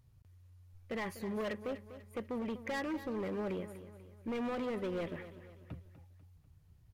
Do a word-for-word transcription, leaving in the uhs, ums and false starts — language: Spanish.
Tras su muerte, se publicaron sus memorias, Memorias de guerra.